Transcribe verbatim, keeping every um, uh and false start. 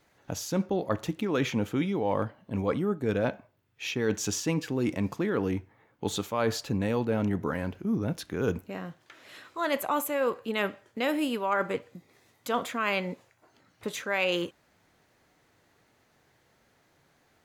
A simple articulation of who you are and what you are good at, shared succinctly and clearly, will suffice to nail down your brand. Ooh, that's good. Yeah. Well, and it's also, you know, know who you are, but don't try and portray